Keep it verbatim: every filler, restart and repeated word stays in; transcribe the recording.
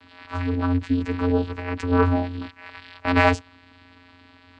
I want you to go over there to her home and ask